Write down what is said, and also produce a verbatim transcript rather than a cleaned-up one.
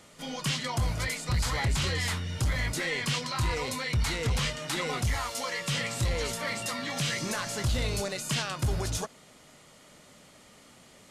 Pull through your home base like Grand Slam. Bam, bam, no lie, don't make me do it. Yo, I got what it takes, so just face the music. Knox a king when it's time for a drop.